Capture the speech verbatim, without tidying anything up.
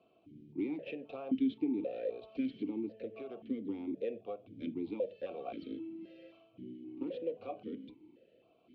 Reaction time to stimuli is tested on this computer program input and result analyzer. Personal comfort.